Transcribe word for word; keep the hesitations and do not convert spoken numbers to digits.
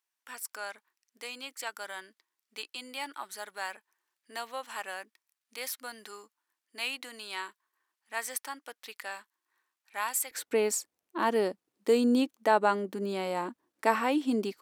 भास्कर, दैनिक जागरण, दि Indian observer, Navbharat, Deshbandhu, नई दुनिया, राजस्थान पत्रिका, राज express आरो दैनिक दाबां दुनियाया गाहाय हिन्दी